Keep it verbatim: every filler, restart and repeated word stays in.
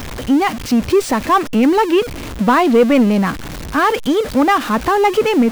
ᱤᱧᱟᱹᱜ ᱪᱤᱴᱷᱤ ᱥᱟᱠᱟᱢ ᱮᱢ ᱞᱟᱹᱜᱤᱫ ᱵᱟᱭ ᱨᱮᱵᱮᱱ ᱞᱮᱱᱟ ᱟᱨ ᱤᱧ ᱚᱱᱟ ᱦᱟᱛᱟᱣ ᱞᱟᱹᱜᱤᱫ ᱮ